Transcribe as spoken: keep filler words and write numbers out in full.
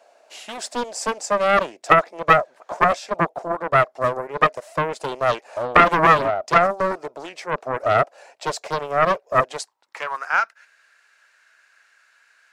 Houston, Cincinnati, talking about questionable quarterback play. We're going to get back to Thursday night. Oh, By the way, crap. download the Bleacher Report app. Just came on it. Uh, just came on the app.